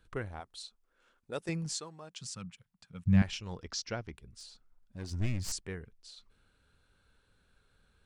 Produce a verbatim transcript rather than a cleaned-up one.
Perhaps nothing so much a subject of national extravagance as these spirits.